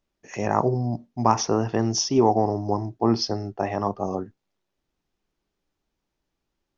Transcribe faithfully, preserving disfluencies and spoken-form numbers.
Era un base defensivo con un buen porcentaje anotador.